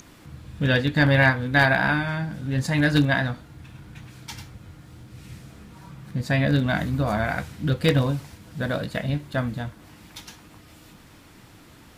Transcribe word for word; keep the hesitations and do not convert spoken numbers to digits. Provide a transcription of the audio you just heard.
Bây giờ chiếc camera của chúng ta đã đèn xanh đã dừng lại rồi. Đèn xanh đã dừng lại chứng tỏ đã được kết nối. Ra đợi chạy hết một trăm phần trăm.